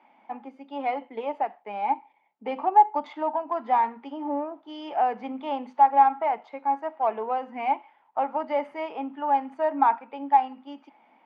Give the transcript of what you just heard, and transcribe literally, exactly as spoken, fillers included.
हम किसी की हेल्प ले सकते हैं। देखो मैं कुछ लोगों को जानती हूँ कि अ, जिनके इंस्टाग्राम पे अच्छे खासे फॉलोअर्स हैं और वो जैसे इन्फ्लुएंसर मार्केटिंग काइंड की